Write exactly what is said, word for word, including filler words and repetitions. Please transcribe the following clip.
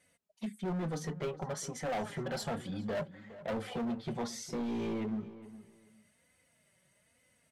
Que filme você tem como assim, sei lá, o filme da sua vida? É um filme que você